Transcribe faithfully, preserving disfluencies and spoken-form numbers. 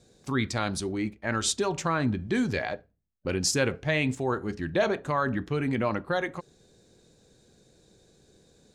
three times a week and are still trying to do that, but instead of paying for it with your debit card, you're putting it on a credit card.